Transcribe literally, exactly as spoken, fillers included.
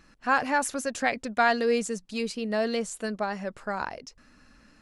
Harthouse was attracted by Louise's beauty no less than by her pride.